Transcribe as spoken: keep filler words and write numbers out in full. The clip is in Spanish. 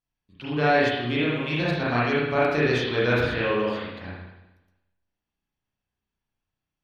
cultura estuvieron unidas la mayor parte de su edad geológica.